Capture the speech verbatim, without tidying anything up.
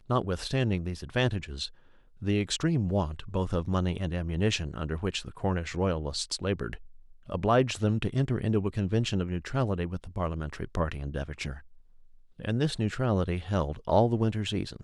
Notwithstanding these advantages, the extreme want both of money and ammunition under which the Cornish royalists laboured obliged them to enter into a convention of neutrality with the parliamentary party in Devonshire, and this neutrality held all the winter season,